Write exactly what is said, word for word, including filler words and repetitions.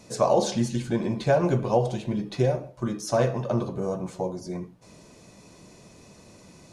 Es war ausschließlich für den internen Gebrauch durch Militär, Polizei und andere Behörden vorgesehen.